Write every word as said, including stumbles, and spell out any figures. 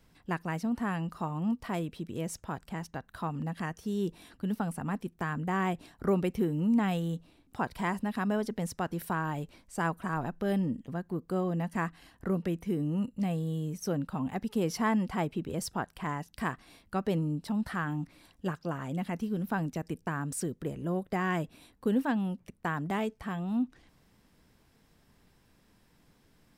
หลากหลายช่องทางของ ไทย พี บี เอส พอดแคสต์ ดอท คอม นะคะที่คุณผู้ฟังสามารถติดตามได้รวมไปถึงในพอดแคสต์นะคะไม่ว่าจะเป็น Spotify, SoundCloud, Apple หรือว่า Google นะคะรวมไปถึงในส่วนของแอปพลิเคชัน Thai พี บี เอส Podcast ค่ะก็เป็นช่องทางหลากหลายนะคะที่คุณผู้ฟังจะติดตามสื่อเปลี่ยนโลกได้คุณผู้ฟังติดตามได้ทั้ง